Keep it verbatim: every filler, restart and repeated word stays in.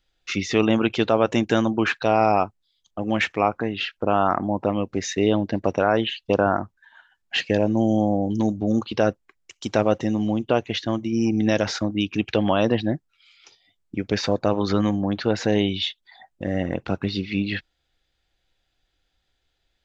Difícil. Eu lembro que eu estava tentando buscar algumas placas para montar meu P C há um tempo atrás, que era, acho que era no, no boom que tá, que estava tendo muito a questão de mineração de criptomoedas, né? E o pessoal estava usando muito essas eh, placas de vídeo